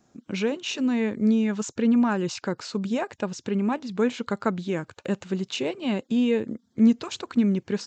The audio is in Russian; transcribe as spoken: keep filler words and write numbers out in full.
женщины не воспринимались как субъект, а воспринимались больше как объект этого лечения. И не то, что к ним не приступали,